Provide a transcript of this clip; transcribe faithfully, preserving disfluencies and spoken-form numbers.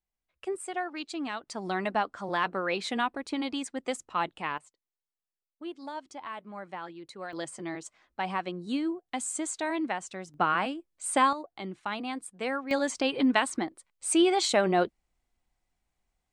Consider reaching out to learn about collaboration opportunities with this podcast. We'd love to add more value to our listeners by having you assist our investors buy, sell, and finance their real estate investments. See the show notes.